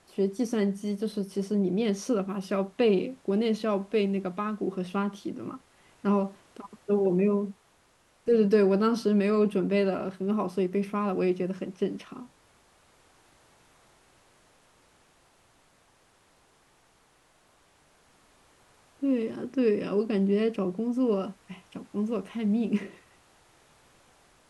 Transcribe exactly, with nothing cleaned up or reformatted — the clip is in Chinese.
学计算机，就是其实你面试的话是要背，国内是要背那个八股和刷题的嘛。然后当时我没有，对对对，我当时没有准备的很好，所以被刷了，我也觉得很正常。对呀，对呀，我感觉找工作，哎，找工作看命。